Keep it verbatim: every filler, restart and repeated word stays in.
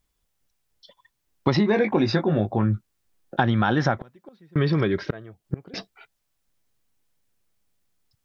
Pues sí, ver el Coliseo como con animales acuáticos sí se me hizo medio extraño, ¿no crees?